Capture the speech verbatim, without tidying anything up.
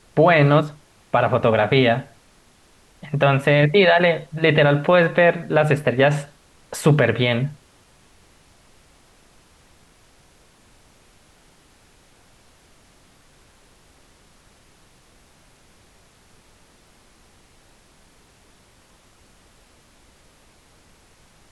buenos para fotografía. Entonces, sí, dale, literal puedes ver las estrellas súper bien.